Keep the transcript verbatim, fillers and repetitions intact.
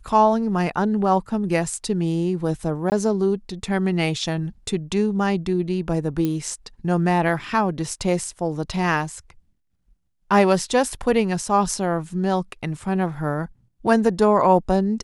calling my unwelcome guest to me with a resolute determination to do my duty by the beast, no matter how distasteful the task. I was just putting a saucer of milk in front of her when the door opened